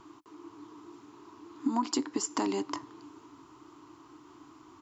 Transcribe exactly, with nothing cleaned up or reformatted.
мультик пистолет